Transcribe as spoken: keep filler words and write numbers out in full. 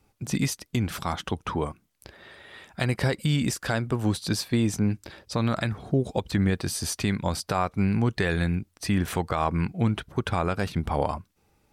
Sie ist Infrastruktur. Eine K I ist kein bewusstes Wesen, sondern ein hochoptimiertes System aus Daten, Modellen, Zielvorgaben und brutaler Rechenpower.